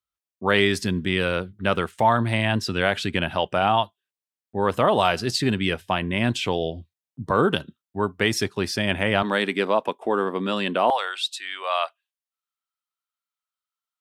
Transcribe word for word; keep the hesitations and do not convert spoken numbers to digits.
raised and be a, another farmhand, so they're actually going to help out. Where with our lives, it's going to be a financial burden. We're basically saying, hey, I'm ready to give up a quarter of a million dollars to uh,